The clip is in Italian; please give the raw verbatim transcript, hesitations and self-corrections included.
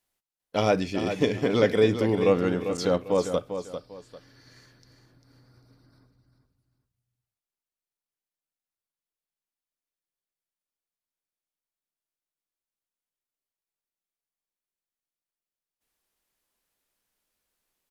Ah, dici Ah, dici la crei la tu crei proprio tu proprio un'inflazione l'inflazione apposta. apposta. apposta.